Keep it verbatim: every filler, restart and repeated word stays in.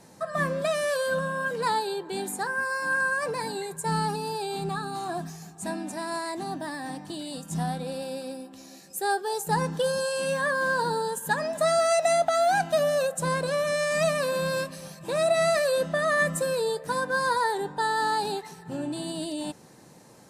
मनले उनलाई बिर्सनै चाहेन सम्झन बाँकी छ रे सबै सकियो सम्झन बाँकी छ रे धेरै पछि खबर पाए उनी